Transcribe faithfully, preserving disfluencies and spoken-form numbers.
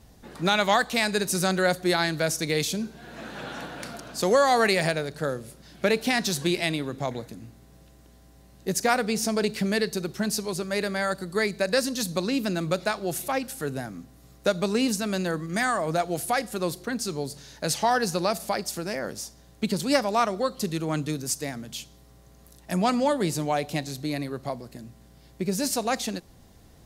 None of our candidates is under F B I investigation. So we're already ahead of the curve. But it can't just be any Republican. It's got to be somebody committed to the principles that made America great, that doesn't just believe in them, but that will fight for them, that believes them in their marrow, that will fight for those principles as hard as the left fights for theirs. Because we have a lot of work to do to undo this damage. And one more reason why it can't just be any Republican. Because this election